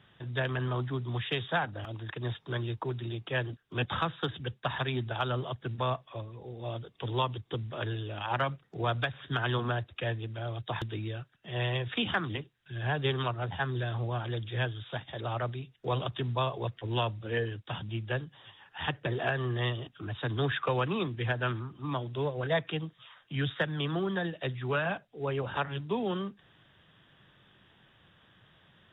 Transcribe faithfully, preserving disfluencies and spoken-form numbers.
دائما موجود مشي سعدة عند كنيستنا اليهود اللي كان متخصص بالتحريض على الأطباء وطلاب الطب العرب وبث معلومات كاذبة وتحضية. في حملة، هذه المرة الحملة هو على الجهاز الصحي العربي والأطباء والطلاب تحديدا. حتى الآن ما سنوش قوانين بهذا الموضوع، ولكن يسممون الأجواء ويحرضون